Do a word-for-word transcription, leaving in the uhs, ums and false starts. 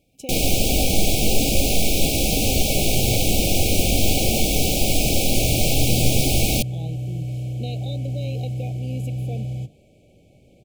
Now on the way I've got music from